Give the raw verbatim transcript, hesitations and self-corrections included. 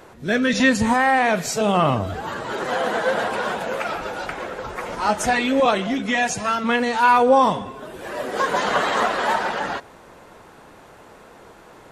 Let me just have some. I'll tell you what, you guess how many I want.